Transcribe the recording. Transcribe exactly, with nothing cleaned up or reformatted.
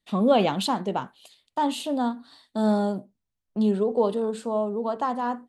惩恶扬善，对吧？但是呢，嗯、呃，你如果就是说，如果大家